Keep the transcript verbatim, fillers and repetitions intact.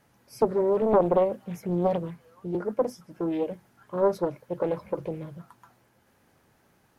Su primer nombre es Minerva y llegó para sustituir a Oswald el Conejo Afortunado.